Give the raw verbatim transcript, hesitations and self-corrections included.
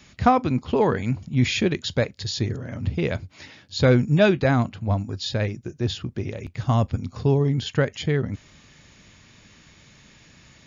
Carbon chlorine you should expect to see around here. So no doubt one would say that this would be a carbon chlorine stretch here.